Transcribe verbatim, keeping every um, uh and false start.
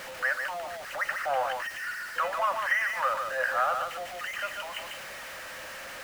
Muito forte. Então uma vírgula errada complica tudo.